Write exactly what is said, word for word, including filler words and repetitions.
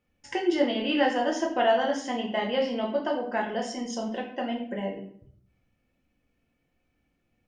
que en generi les ha de separar de les sanitàries i no pot abocar-les sense un tractament previ.